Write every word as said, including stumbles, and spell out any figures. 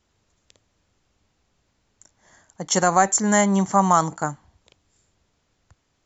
очаровательная нимфоманка